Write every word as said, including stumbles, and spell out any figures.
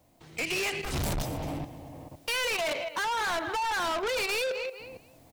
Idiot! Idiot! Ah, bah oui!